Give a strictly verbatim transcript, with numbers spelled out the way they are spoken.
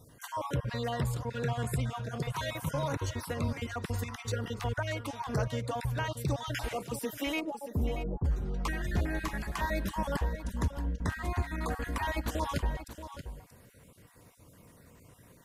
My life scroll and see up on my iPhone. She send me a pussy picture, me go right home. Got it off like stone. Your pussy feeling, pussy feeling. Right home, right home.